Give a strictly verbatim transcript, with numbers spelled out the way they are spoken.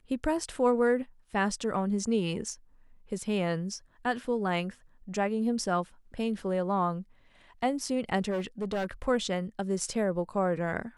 He pressed forward, faster on his knees, his hands, at full length, dragging himself painfully along, and soon entered the dark portion of this terrible corridor.